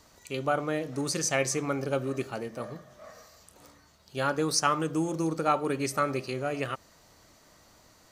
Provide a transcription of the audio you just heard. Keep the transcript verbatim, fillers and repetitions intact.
एक बार मैं दूसरी साइड से मंदिर का व्यू दिखा देता हूँ। यहाँ देखो सामने दूर दूर तक आपको रेगिस्तान दिखेगा। यहाँ